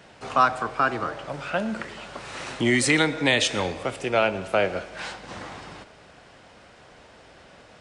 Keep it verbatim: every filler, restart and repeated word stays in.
Clark for a party vote. I'm hungry. New Zealand National. fifty-nine in favour.